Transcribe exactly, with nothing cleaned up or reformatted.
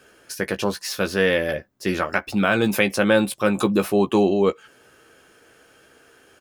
c'était quelque chose qui se faisait, tu sais, genre rapidement, là, une fin de semaine, tu prends une couple de photos.